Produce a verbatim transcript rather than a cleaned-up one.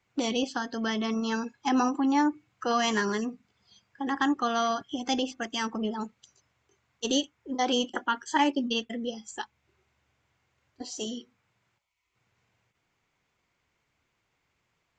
dari suatu badan yang emang punya kewenangan. Karena kan kalau ya tadi seperti yang aku bilang, jadi dari terpaksa itu jadi terbiasa. Itu sih.